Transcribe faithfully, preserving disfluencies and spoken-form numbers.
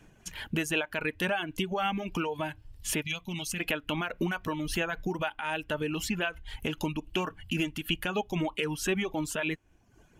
Desde la carretera antigua a Monclova, se dio a conocer que al tomar una pronunciada curva a alta velocidad, el conductor, identificado como Eusebio González,